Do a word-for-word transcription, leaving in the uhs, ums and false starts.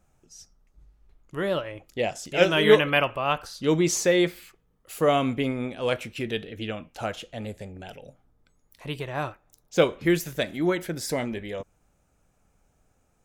Really? Yes. Even uh, though you're in a metal box? You'll be safe from being electrocuted if you don't touch anything metal. How do you get out? So here's the thing. You wait for the storm to be over.